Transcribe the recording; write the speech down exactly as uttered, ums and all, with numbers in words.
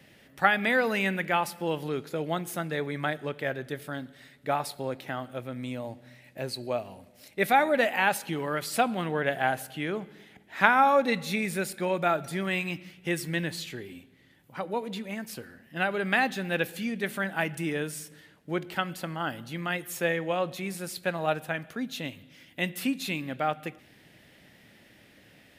primarily in the Gospel of Luke, though one Sunday we might look at a different gospel account of a meal as well. If I were to ask you, or if someone were to ask you, how did Jesus go about doing his ministry? What would you answer? And I would imagine that a few different ideas would come to mind. You might say, well, Jesus spent a lot of time preaching and teaching about the